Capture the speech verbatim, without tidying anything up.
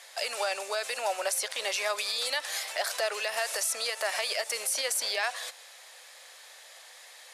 ونواب ومنسقين جهويين اختاروا لها تسمية هيئة سياسية